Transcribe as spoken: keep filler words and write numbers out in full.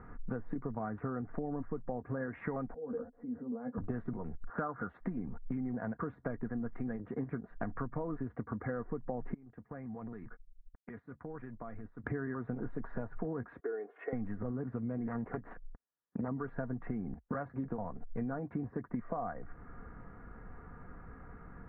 The supervisor and former football player Sean Porter sees a lack of discipline, self-esteem, union and perspective in the teenage interns and proposes to prepare a football team to play in one league. He is supported by his superiors and the successful experience changes the lives of many young kids. Number seventeen, Rescue Dawn. In nineteen sixty-five,